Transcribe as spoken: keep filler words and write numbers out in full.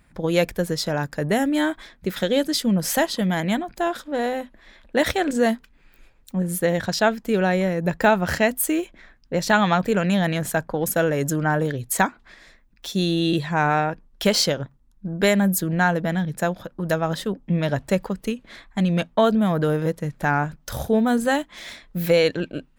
הפרויקט הזה של האקדמיה, תבחרי איזשהו נושא שמעניין אותך ולכי על זה. אז חשבתי אולי דקה וחצי, וישר אמרתי לו, ניר, אני עושה קורס על תזונה לריצה, כי הקשר בין התזונה לבין הריצה הוא, הוא דבר שהוא מרתק אותי. אני מאוד מאוד אוהבת את התחום הזה,